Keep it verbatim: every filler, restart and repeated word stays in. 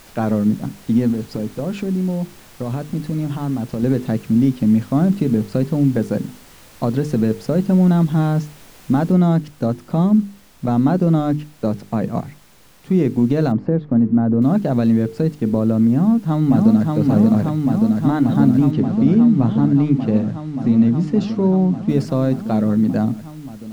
قرار میدن. دیگه وبسایت دار شدیم و راحت میتونیم هر مطالب تکمیلی که میخوایم توی وبسایتمون بذاریم. آدرس وبسایتمون هم هست مدوناک دات کام و مدوناک دات آی آر. توی گوگل هم سرچ کنید مدوناک، اولین وبسایتی که بالا میاد همون مدوناک دات آی آر. من هم لینک فیلم و هم لینک زیرنویسش رو توی سایت قرار میدم.